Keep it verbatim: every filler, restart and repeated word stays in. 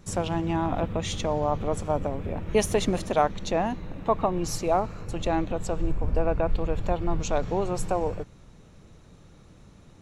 wyposażenia kościoła w Rozwadowie. Jesteśmy w trakcie. Po komisjach z udziałem pracowników delegatury w Tarnobrzegu został